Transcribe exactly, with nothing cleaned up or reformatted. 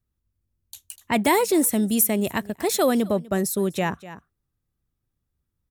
A dajin Sambisa ne aka kashe wani babban soja.